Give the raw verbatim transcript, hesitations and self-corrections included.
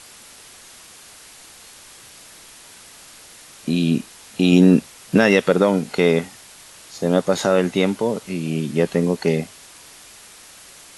Y, y Nadia, perdón, que se me ha pasado el tiempo y ya tengo que